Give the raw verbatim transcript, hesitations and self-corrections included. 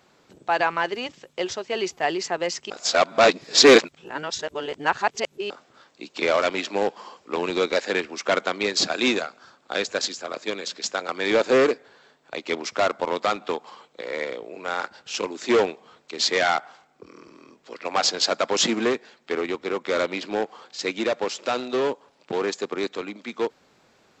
Para Madrid, el socialista Elisabetsky, y que ahora mismo lo único que hay que hacer es buscar también salida a estas instalaciones que están a medio hacer. Hay que buscar, por lo tanto, eh, una solución que sea pues, lo más sensata posible, pero yo creo que ahora mismo seguir apostando por este proyecto olímpico